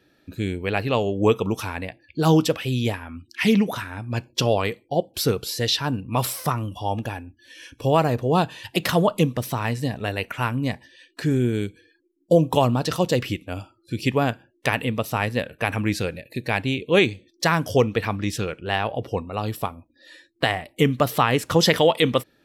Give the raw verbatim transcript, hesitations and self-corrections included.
คือเวลาที่เราเวิร์กกับลูกค้าเนี่ยเราจะพยายามให้ลูกค้ามาจอย observe session มาฟังพร้อมกันเพราะว่าอะไรเพราะว่าไอ้คำว่า empathize เนี่ยหลายๆครั้งเนี่ยคือองค์กรมักจะเข้าใจผิดเนาะคือคิดว่าการ empathize เนี่ยการทำ research เนี่ยคือการที่เอ้ยจ้างคนไปทำ research แล้วเอาผลมาเล่าให้ฟังแต่ empathize เขาใช้คำว่า empathize